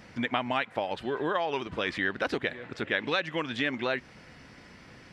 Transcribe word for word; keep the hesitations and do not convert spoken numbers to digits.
My mic falls. We're, we're all over the place here, but that's okay. Yeah. That's okay. I'm glad you're going to the gym. I'm glad